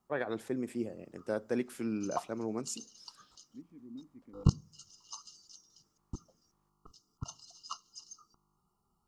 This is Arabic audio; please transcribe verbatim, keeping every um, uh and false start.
اتفرج على الفيلم فيها. يعني انت انت ليك في الافلام الرومانسي؟ ليه في الرومانسي كمان؟